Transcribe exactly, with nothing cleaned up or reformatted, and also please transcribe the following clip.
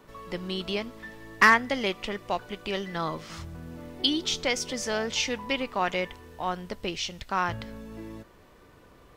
the median, and the lateral popliteal nerve. Each test result should be recorded on the patient card.